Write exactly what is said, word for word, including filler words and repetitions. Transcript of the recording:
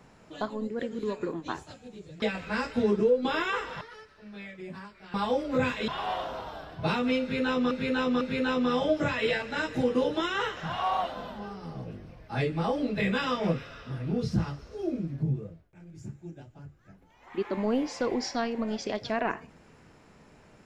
tahun dua ribu dua puluh empat. Mau rakyat pamimpina pamimpina pamimpina mau rakyatna kudu mah ai maung teh naon manusia unggul yang bisa ku dapatkan. Ditemui seusai mengisi acara,